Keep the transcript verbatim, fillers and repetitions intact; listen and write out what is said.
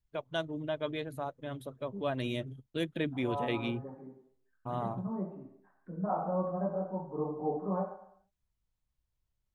अपना घूमना कभी ऐसे साथ में हम सबका हुआ नहीं है, तो एक ट्रिप भी हो जाएगी। हाँ एग्जैक्टली। अच्छा हाँ। सुनो एक चीज, तुम ना अपना वो तुम्हारे पास वो गोप्रो है?